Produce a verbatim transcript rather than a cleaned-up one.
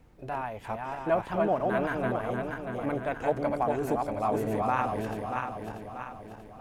ได้ครับแล้วทั้งหมดนั้นมันกระทบกับความรู้สึกของเราอย่างไรบ้าง